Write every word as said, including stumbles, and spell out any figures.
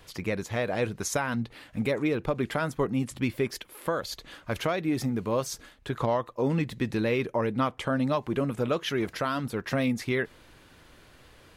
to get his head out of the sand and get real. Public transport needs to be fixed first. I've tried using the bus to Cork only to be delayed or it not turning up. We don't have the luxury of trams or trains here.